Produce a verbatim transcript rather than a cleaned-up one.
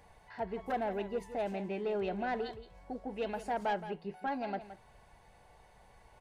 havikuwa na rejista ya maendeleo ya mali, huku vyama saba vikifanya mat